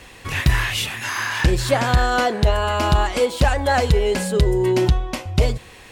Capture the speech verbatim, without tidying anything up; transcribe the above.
Ishana, Ishana Yesu.